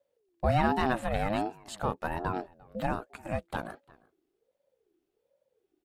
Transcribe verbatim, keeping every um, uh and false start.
Och genom denna förening skapade de drakryttarna.